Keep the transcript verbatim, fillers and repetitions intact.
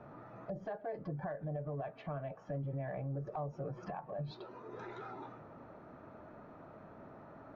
A separate Department of Electronics Engineering was also established.